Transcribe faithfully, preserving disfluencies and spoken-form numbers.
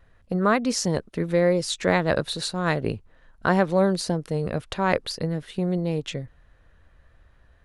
In my descent through various strata of society, I have learned something of types and of human nature.